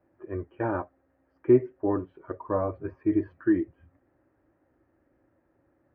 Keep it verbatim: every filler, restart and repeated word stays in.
In cap skateboards across a city street.